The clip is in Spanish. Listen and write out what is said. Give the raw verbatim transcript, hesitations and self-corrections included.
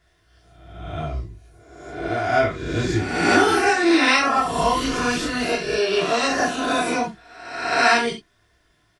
Con esta situación, a mí